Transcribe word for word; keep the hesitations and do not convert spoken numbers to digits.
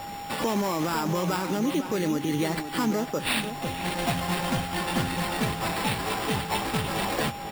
با ما و با برنامه کل مدیریت همراه باشید.